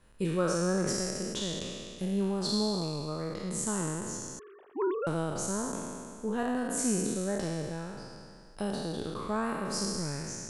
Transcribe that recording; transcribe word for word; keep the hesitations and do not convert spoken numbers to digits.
It was early stage, and he was mourning over it in silence. Father Absinthe, who had not ceased to raving about, uttered a cry of surprise.